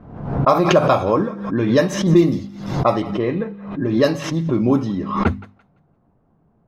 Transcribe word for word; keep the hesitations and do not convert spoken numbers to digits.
Avec la parole, le Yansi bénit ; avec elle, le Yansi peut maudire.